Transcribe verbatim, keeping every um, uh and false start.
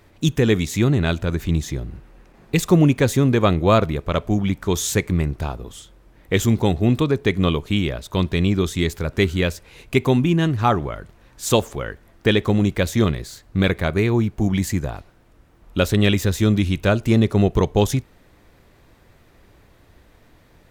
y televisión en alta definición. Es comunicación de vanguardia para públicos segmentados. Es un conjunto de tecnologías, contenidos y estrategias que combinan hardware, software, telecomunicaciones, mercadeo y publicidad. La señalización digital tiene como propósito